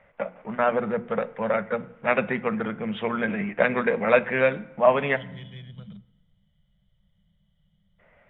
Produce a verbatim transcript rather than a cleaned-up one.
உண்ணாவிரத போராட்டம் நடத்தி கொண்டிருக்கும் சூழ்நிலை, தங்களுடைய வழக்குகள் வவுனியா